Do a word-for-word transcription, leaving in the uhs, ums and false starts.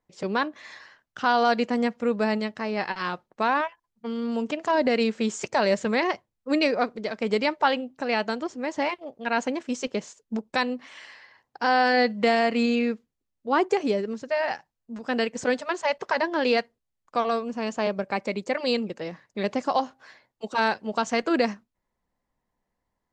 Cuman kalau ditanya perubahannya kayak apa, mmm, mungkin kalau dari fisik kali ya, sebenarnya ini ok oke, jadi yang paling kelihatan tuh sebenarnya saya ngerasanya fisik ya, s bukan, eee, dari wajah ya, maksudnya bukan dari keseluruhan, cuman saya tuh kadang ngelihat kalau misalnya saya berkaca di cermin gitu ya, ngelihatnya kok, oh, muka muka saya tuh udah